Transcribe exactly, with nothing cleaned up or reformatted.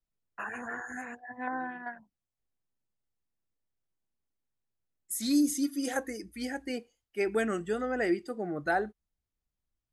Ah, sí, sí, fíjate, fíjate que, bueno, yo no me la he visto como tal,